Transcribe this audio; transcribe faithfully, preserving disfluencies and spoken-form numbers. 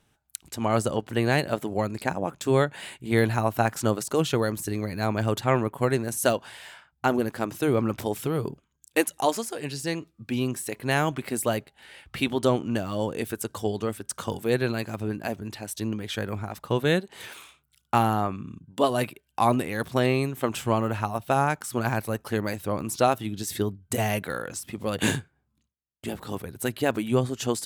Tomorrow's the opening night of the War on the Catwalk tour here in Halifax, Nova Scotia, where I'm sitting right now in my hotel room recording this. So I'm going to come through. I'm going to pull through. It's also so interesting being sick now because, like, people don't know if it's a cold or if it's COVID. And, like, I've been I've been testing to make sure I don't have COVID. Um, but, like, on the airplane from Toronto to Halifax, when I had to, like, clear my throat and stuff, you could just feel daggers. People are like, do you have COVID? It's like, yeah, but you also chose